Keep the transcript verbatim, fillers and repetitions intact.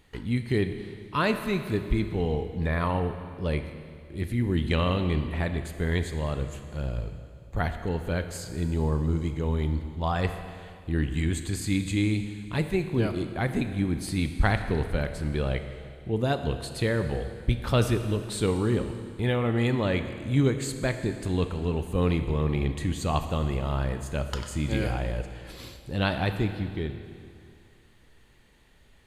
You could, I think that people now, like, if you were young and hadn't experienced a lot of uh, practical effects in your movie-going life, you're used to C G. I think when yeah. it, I think you would see practical effects and be like, well, that looks terrible because it looks so real. You know what I mean? Like, you expect it to look a little phony blony and too soft on the eye and stuff like C G I yeah. is. And I, I think you could